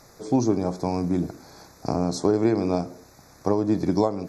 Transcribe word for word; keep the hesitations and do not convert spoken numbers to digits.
Обслуживание автомобиля, своевременно проводить регламент